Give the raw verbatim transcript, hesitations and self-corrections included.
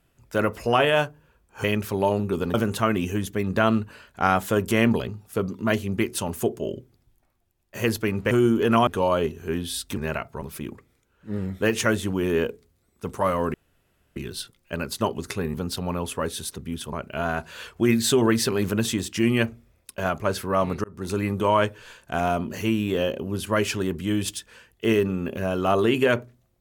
that a player banned for longer than Ivan Toney, who's been done uh, for gambling, for making bets on football, has been who an I guy who's given that up on the field. Mm. That shows you where the priority is, and it's not with Cleveland, someone else racist abuse on it. Uh, we saw recently Vinicius Junior Uh, plays for Real Madrid, Brazilian guy. Um, he uh, was racially abused in uh, La Liga.